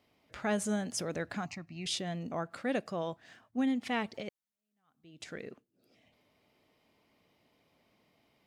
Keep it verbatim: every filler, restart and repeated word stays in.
presence or their contribution are critical, when in fact it may not be true.